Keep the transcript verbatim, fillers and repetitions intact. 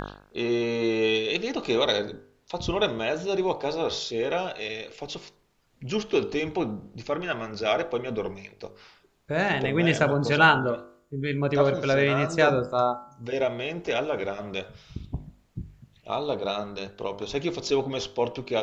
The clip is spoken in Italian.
E, e vedo che ora faccio un'ora e mezza, arrivo a casa la sera e faccio f- giusto il tempo di farmi da mangiare, poi mi addormento. Bene, Per quindi me è sta una cosa, funzionando. Il il motivo sta per cui l'avevi iniziato funzionando sta... veramente alla grande, alla grande proprio. Sai che io facevo come sport più che